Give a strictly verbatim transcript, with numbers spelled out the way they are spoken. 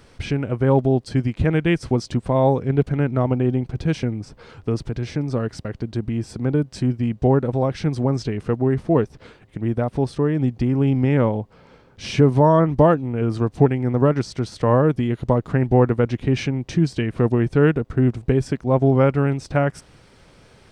option available to the candidates was to file independent nominating petitions. Those petitions are expected to be submitted to the Board of Elections Wednesday, February fourth. You can read that full story in the Daily Mail. Siobhan Barton is reporting in the Register Star. The Ichabod Crane Board of Education Tuesday, February third, approved basic level veterans tax